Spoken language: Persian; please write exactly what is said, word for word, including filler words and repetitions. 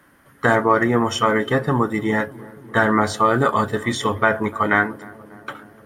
دربارهی مشارکت مدیریت در مسائل عاطفی صحبت میکنند